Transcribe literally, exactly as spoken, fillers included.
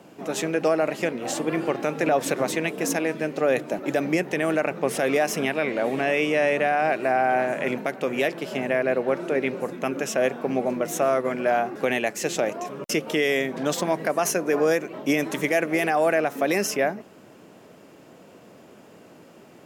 situación de toda la región y es súper importante las observaciones que salen dentro de esta. Y también tenemos la responsabilidad de señalarla. Una de ellas era la, el impacto vial que generaba el aeropuerto. Era importante saber cómo conversaba con, la, con el acceso a este. Si es que no somos capaces de poder identificar bien ahora las falencias,